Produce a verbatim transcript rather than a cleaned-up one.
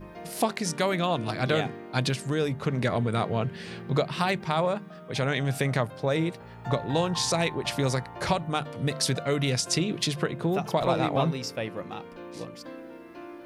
fuck is going on? Like, I don't, yeah. I just really couldn't get on with that one. We've got High Power, which I don't even think I've played. We've got Launch Site, which feels like a C O D map mixed with O D S T, which is pretty cool. That's Quite like that one. That's probably my least favorite map. Launch.